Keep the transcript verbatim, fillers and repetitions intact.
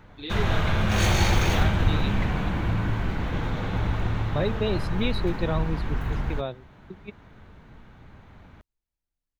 भाई मैं इसलिए सोच रहा हूँ इस बिजनेस के बारे में क्योंकि